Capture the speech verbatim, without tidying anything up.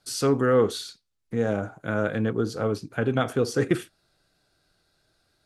So gross. Yeah. Uh, and it was, I was, I did not feel safe.